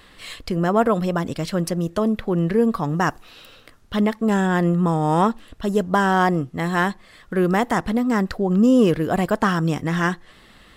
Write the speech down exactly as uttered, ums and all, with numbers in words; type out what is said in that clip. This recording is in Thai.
ถึงแม้ว่าโรงพยาบาลเอกชนจะมีต้นทุนเรื่องของแบบพนักงานหมอพยาบาลนะคะหรือแม้แต่พนักงานทวงหนี้หรืออะไรก็ตามเนี่ยนะคะ